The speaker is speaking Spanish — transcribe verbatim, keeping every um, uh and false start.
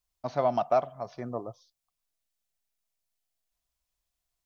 No se va a matar haciéndolas.